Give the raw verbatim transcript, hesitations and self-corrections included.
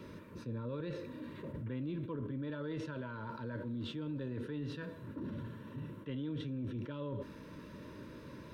senadores, venir por primera vez a la, a la Comisión de Defensa tenía un significado